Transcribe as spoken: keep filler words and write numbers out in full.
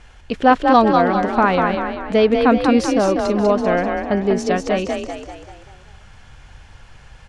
If left longer on the fire, they become too soaked in water and lose their taste.